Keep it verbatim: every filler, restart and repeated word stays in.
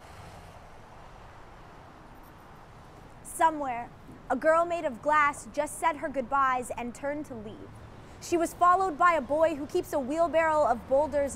Somewhere, a girl made of glass just said her goodbyes and turned to leave. She was followed by a boy who keeps a wheelbarrow of boulders